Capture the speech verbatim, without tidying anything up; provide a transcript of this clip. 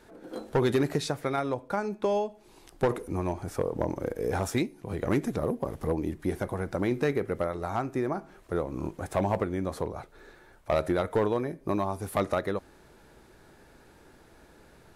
porque tienes que chaflanar los cantos, porque no, no, eso vamos, es así, lógicamente, claro, para, para unir piezas correctamente hay que prepararlas antes y demás, pero no, estamos aprendiendo a soldar. Para tirar cordones no nos hace falta que los